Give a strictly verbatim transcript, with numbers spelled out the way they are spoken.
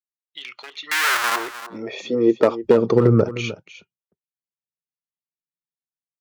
Il continue à jouer, mais finit par perdre le match.